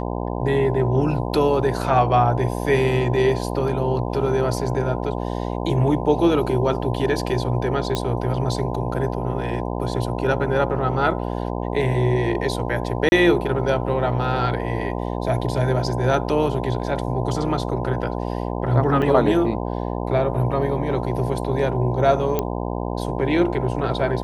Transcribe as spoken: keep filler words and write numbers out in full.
de, de bulto, de Java, de C, de esto, de lo otro, de bases de datos, y muy poco de lo que igual tú quieres, que son temas, eso, temas más en concreto, ¿no? De, pues eso, quiero aprender a programar, eh, eso, P H P, o quiero aprender a programar, eh, o sea, quiero saber de bases de datos, o quiero, o sea, como cosas más concretas. Por ejemplo, un amigo mío, claro, por ejemplo, un amigo mío lo que hizo fue estudiar un grado superior, que no es una, o sea, en